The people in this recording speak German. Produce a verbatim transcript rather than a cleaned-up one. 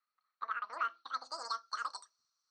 Der Arbeitnehmer ist eigentlich derjenige, der arbeitet.